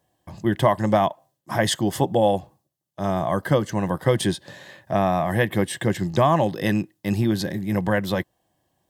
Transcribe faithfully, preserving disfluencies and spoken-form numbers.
we were talking about high school football, uh, our coach, one of our coaches, uh, our head coach, Coach McDonald, and and he was, you know, Brad was like,